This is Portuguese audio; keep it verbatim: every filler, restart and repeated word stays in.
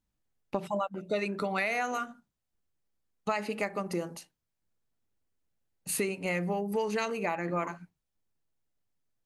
para falar um bocadinho com ela. Vai ficar contente. Sim, é, vou, vou já ligar agora.